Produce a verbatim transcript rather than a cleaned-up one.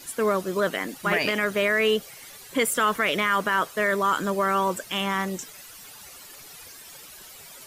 it's the world we live in. White right. men are very pissed off right now about their lot in the world, and